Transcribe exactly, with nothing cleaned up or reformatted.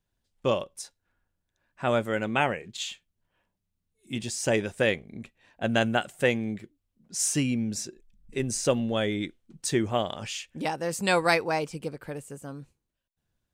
But, however, in a marriage, you just say the thing, and then that thing seems in some way too harsh. Yeah, there's no right way to give a criticism.